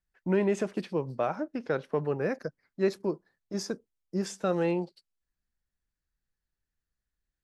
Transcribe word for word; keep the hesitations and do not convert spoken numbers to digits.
No início eu fiquei tipo, Barbie, cara, tipo, a boneca. E aí, tipo, isso, isso também.